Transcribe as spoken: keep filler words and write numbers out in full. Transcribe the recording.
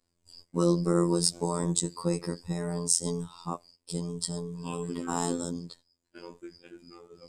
Wilbur was born to Quaker parents in Hopkinton, Rhode Island.